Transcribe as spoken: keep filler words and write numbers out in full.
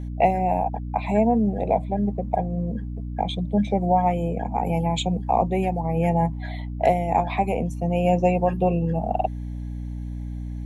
آه، أحيانا الأفلام بتبقى م- عشان تنشر وعي، يعني عشان قضية معينة، آه، أو حاجة إنسانية، زي برضو